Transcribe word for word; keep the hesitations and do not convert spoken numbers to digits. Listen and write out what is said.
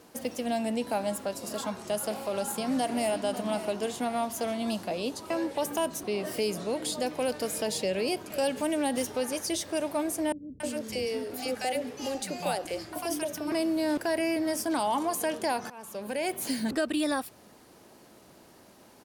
Respectiv ne-am gândit că avem spațiul ăsta și am putea să-l folosim, dar nu era dat drumul la căldură și nu aveam absolut nimic aici. Am postat pe Facebook și de acolo tot s-a share-uit că îl punem la dispoziție și că rugăm să ne ajute fiecare cum ce poate. Au fost foarte oameni care ne sunau, am o saltea acasă, vreți? Gabriela